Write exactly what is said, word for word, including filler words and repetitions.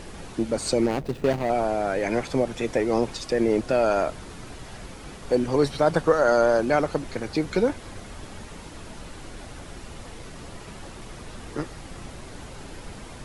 بس ما قعدتش فيها يعني، رحت مرتين تقريبا ما رحتش تاني. انت الهوبيز بتاعتك آه، ليها علاقة بالكاراتيه كده؟